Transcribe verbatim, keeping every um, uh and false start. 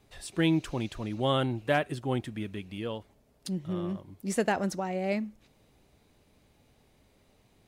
spring twenty twenty-one. That is going to be a big deal. Mm-hmm. Um, you said that one's Y A?